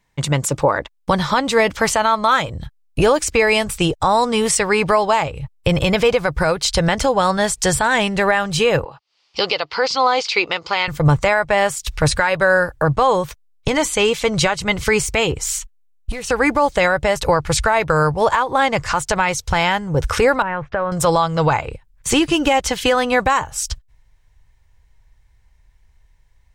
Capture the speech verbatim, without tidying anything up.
management support, one hundred percent online. You'll experience the all-new Cerebral Way, an innovative approach to mental wellness designed around you. You'll get a personalized treatment plan from a therapist, prescriber, or both in a safe and judgment-free space. Your Cerebral therapist or prescriber will outline a customized plan with clear milestones along the way, so you can get to feeling your best.